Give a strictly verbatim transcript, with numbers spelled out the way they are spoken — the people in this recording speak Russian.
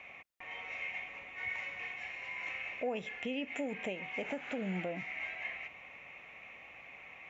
Ой, перепутай, это тумбы.